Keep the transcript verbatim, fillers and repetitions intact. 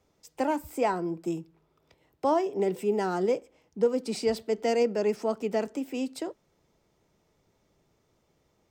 strazianti. Poi nel finale, dove ci si aspetterebbero i fuochi d'artificio,